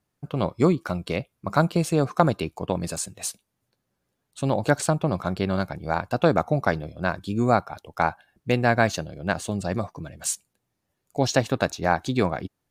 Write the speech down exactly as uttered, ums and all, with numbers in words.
との良い関係、まあ、関係性を深めていくことを目指すんです。そのお客さんとの関係の中には、例えば今回のようなギグワーカーとか、ベンダー会社のような存在も含まれます。こうした人たちや企業が